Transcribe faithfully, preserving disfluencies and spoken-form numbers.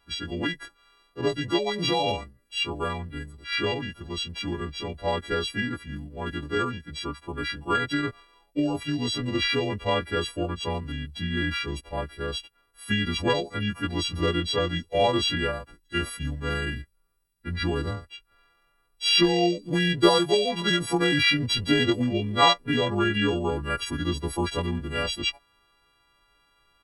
every single week about the goings-on surrounding the show. You can listen to it in its own podcast feed. If you want to get it there, you can search Permission Granted. Or if you listen to the show in podcast form, it's on the D A Show's podcast feed as well. And you can listen to that inside the Odyssey app, if you may enjoy that. So we divulge the information today that we will not be on Radio Row next week. It is the first time that we've been asked this